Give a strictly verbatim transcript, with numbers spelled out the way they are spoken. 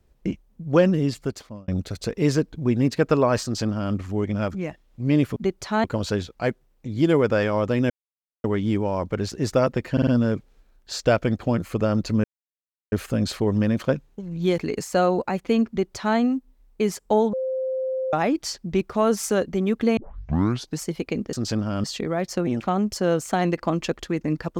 when is the time to, to is it we need to get the license in hand before we can have yeah. meaningful the time conversations? I, you know where they are, they know where you are, but is is that the kind of stepping point for them to move things forward meaningfully? Yes. So I think the time is all right, because uh, the nuclear specific industry, right? So you can't uh, sign the contract within a couple